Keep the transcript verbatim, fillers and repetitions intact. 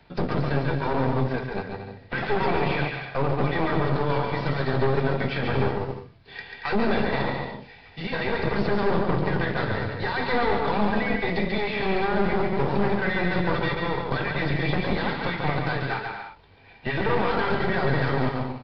ಅವರು ಕೂಲಿ ಮಾಡಬಾರ್ದು, ಆಫೀಸರ್ ದೇವರಿಂದ ಅಪೇಕ್ಷೆ ಮಾಡಬೇಕು. ಅಂದಮೇಲೆ ಈ ಐವತ್ತು ಪರ್ಸೆಂಟ್ ಅವರು ಕೊಡ್ತಿರ್ಬೇಕಾದ್ರೆ ಯಾಕೆ ನಾವು ಕಂಪ್ಲೀಟ್ ಎಜುಕೇಶನ್ ಗೌರ್ಮೆಂಟ್ ಕಡೆಯಿಂದ ಕೊಡಬೇಕು, ಕ್ವಾಲಿಟಿ ಎಜುಕೇಶನ್ ಯಾಕೆ ಫೈಟ್ ಮಾಡ್ತಾ ಇಲ್ಲ? ಎಲ್ಲರೂ ಮಾತಾಡ್ತೀವಿ, ಆದರೆ ಯಾರು